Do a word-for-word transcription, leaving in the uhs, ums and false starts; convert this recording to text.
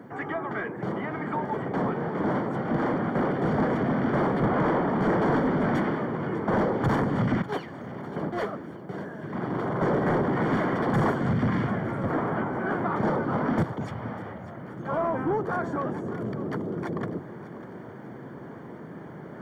Together, men. The enemy's almost won. Oh, Bluterschuss!